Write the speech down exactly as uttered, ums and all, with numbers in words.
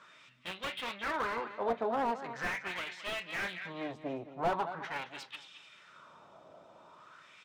And what you'll know, or what you'll learn is exactly what I said. Now you can use the level control of this